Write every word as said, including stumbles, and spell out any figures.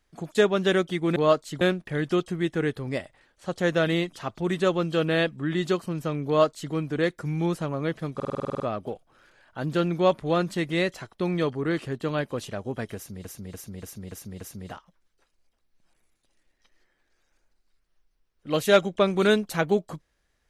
국제번제력기구와 직원은 별도 트위터를 통해 사찰단이 자포리자 원전의 물리적 손상과 직원들의 근무 상황을 평가하고 안전과 보안 체계의 작동 여부를 결정할 것이라고 밝혔습니다. 러시아 국방부는 자국